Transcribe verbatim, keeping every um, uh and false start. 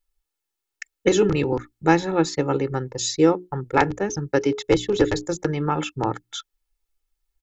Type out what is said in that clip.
És omnívor: basa la seva alimentació en plantes, en petits peixos i restes d'animals morts.